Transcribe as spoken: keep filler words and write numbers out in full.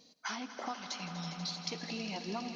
High-quality wines typically have long